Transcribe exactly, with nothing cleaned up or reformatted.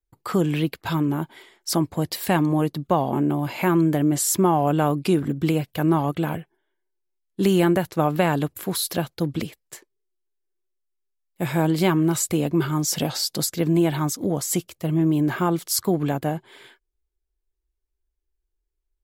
och kullrig panna som på ett femårigt barn och händer med smala och gulbleka naglar. Leendet var väluppfostrat och blitt. Jag höll jämna steg med hans röst och skrev ner hans åsikter med min halvt skolade,